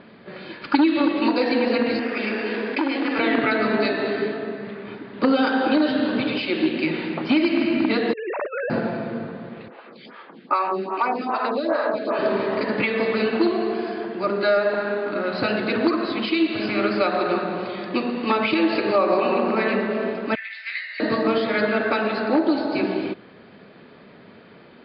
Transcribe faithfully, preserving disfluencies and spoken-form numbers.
В книгу в магазине записывали, брали продукты. Было, мне нужно купить учебники. девять лет. А моя мама добавила потом, когда приехал в военком города Санкт-Петербург, с учением по северо-западу. Ну, мы общаемся, глава, он мне говорит: Мария, представляете, был ваш размер по Английской области.